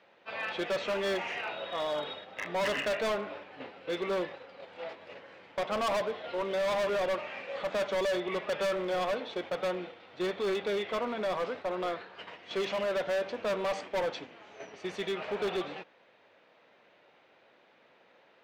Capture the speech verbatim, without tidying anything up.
সেটার সঙ্গে model pattern এগুলো পাঠানো হবে, ফোন নেওয়া হবে, আবার খাতা চলা এগুলো প্যাটার্ন নেওয়া হয়। সেই প্যাটার্ন যেহেতু এইটা এই কারণে নেওয়া হবে কারণ সেই সময় দেখা যাচ্ছে তার মাস্ক পরা ছিল, সিসিটিভি ফুটেজে